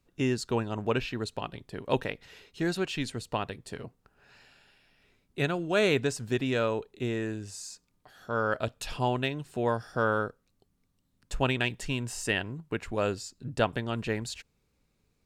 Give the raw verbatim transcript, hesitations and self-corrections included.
is going on? What is she responding to? Okay, here's what she's responding to. In a way, this video is her atoning for her twenty nineteen sin, which was dumping on James.